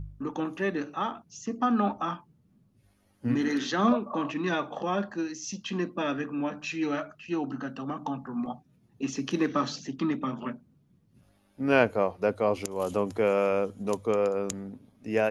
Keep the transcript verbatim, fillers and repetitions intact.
le contraire de A, c'est pas non A. Mmh. Mais les gens continuent à croire que si tu n'es pas avec moi, tu es, tu es obligatoirement contre moi. Et ce qui n'est pas, ce qui n'est pas vrai. D'accord, d'accord, je vois. Donc, euh, donc, euh, il y a,